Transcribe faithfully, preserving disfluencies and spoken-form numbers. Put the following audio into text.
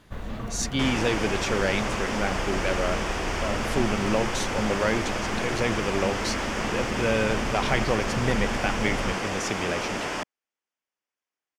Skis over the terrain, for example, there were uh, fallen logs on the road, so it goes over the logs. The, the, the hydraulics mimic that movement in the simulation.